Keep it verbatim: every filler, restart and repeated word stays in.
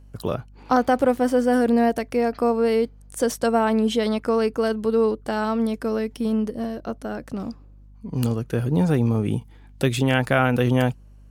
takhle. A ta profese zahrnuje taky jako cestování, že několik let budou tam, několik jinde a tak, no. No tak to je hodně zajímavý. Takže nějaká, takže nějak